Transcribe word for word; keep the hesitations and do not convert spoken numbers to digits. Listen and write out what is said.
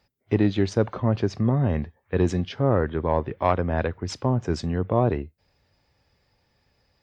It is your subconscious mind that is in charge of all the automatic responses in your body.